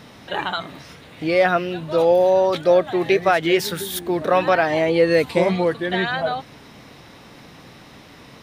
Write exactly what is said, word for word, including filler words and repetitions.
ये हम दो दो टूटी पाजी स्कूटरों पर आए हैं, ये देखें।